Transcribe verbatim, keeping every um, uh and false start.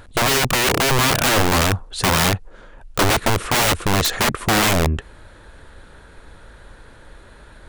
You may be all right, Alma, said I, and we can fly from this hateful land.